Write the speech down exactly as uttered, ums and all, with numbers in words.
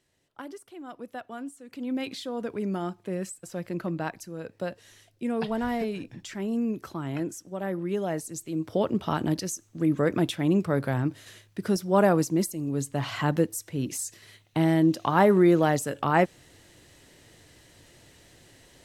I just came up with that one, so can you make sure that we mark this so I can come back to it? But, you know, when I train clients, what I realized is the important part, and I just rewrote my training program because what I was missing was the habits piece. And I realized that I've